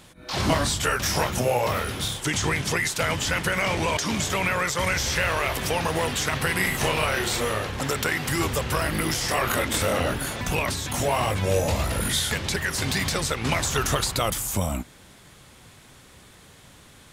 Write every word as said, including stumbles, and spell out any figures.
Monster Truck Wars, featuring freestyle champion Outlaw, Tombstone Arizona Sheriff, former world champion Equalizer, and the debut of the brand new Shark Attack, plus Quad Wars. Get tickets and details at monster trucks dot fun.